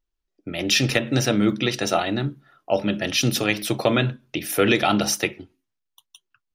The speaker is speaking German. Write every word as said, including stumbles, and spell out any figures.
Menschenkenntnis ermöglicht es einem, auch mit Menschen zurechtzukommen, die völlig anders ticken.